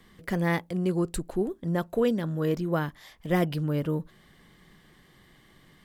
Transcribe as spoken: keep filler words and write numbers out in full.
kana nĩ gũtuku na kwĩna mweri wa rangi mwerũ.